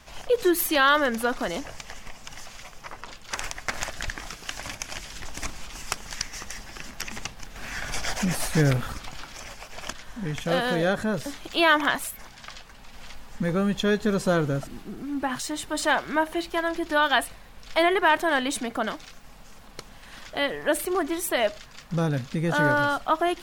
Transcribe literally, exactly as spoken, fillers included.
این دوستی ها هم امضا کنین. بسیار این چای تو یخ هست؟ این هم هست. میگم این چای چرا سرد است؟ بخشش باشم، من فکر کردم که داغ است. انالی براتون حالیش میکنم. راستی مدیر صاحب. بله دیگه چی گفت؟ آقای